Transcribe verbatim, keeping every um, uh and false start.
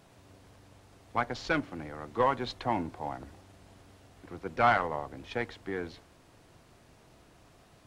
Like a symphony or a gorgeous tone poem. It was the dialogue in Shakespeare's